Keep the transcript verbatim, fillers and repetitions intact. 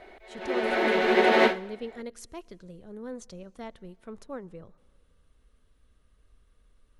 She told me of a leaving unexpectedly on Wednesday of that week from Thornville.